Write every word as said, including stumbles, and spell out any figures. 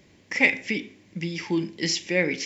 Crayfish Beehoon is very tasty